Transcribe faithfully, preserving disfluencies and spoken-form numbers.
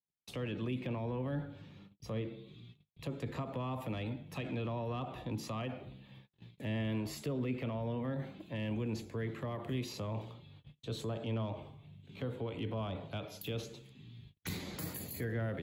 started leaking all over. So I took the cup off and I tightened it all up inside, and still leaking all over and wouldn't spray properly. So just let you know, be careful what you buy. That's just pure garbage.